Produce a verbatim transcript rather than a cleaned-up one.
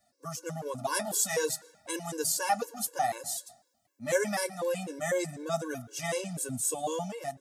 Verse number one, the Bible says, "And when the Sabbath was past, Mary Magdalene and Mary the mother of James and Salome had